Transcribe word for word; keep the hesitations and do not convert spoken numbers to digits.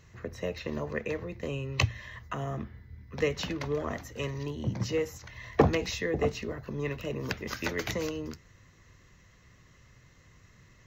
protection over everything um, that you want and need. Just make sure that you are communicating with your spirit team.